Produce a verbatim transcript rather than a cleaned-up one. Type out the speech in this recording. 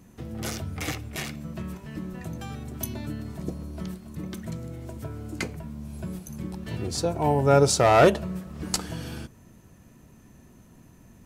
Set all of that aside.